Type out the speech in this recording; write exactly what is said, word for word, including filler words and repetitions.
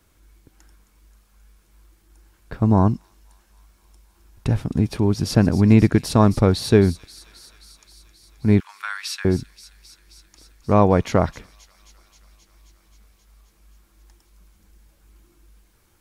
Come on. Definitely towards the centre. We need a good signpost soon. We need one very soon. Railway track.